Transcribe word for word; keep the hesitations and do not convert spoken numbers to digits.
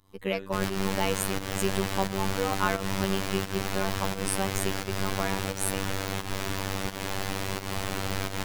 Recording গাইছিল, যিটো সমগ্ৰ আৰম্ভণি কৃতিত্বৰ সময়ছোৱাত চিত্ৰিত কৰা হৈছে।